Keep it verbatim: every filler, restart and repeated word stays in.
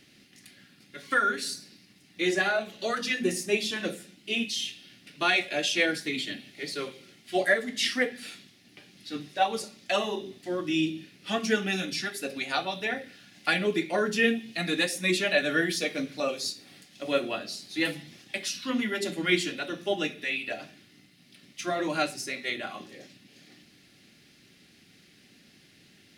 The first is have origin destination of each byte as share station. Okay, so for every trip, so that was L for the one hundred million trips that we have out there. I know the origin and the destination at the very second close of what it was. So you have extremely rich information that are public data. Toronto has the same data out there.